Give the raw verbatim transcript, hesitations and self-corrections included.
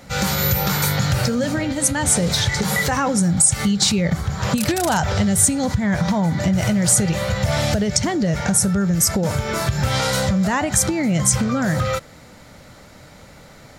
delivering his message to thousands each year. He grew up in a single-parent home in the inner city, but attended a suburban school. From that experience, he learned